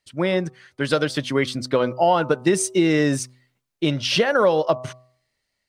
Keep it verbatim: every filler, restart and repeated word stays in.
wind. There's other situations going on, but this is in general a